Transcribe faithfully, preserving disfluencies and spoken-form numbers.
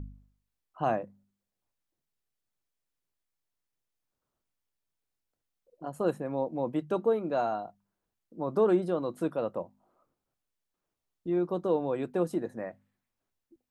はい。あ、そうですね。もう、もうビットコインが、もうドル以上の通貨だということをもう言ってほしいですね。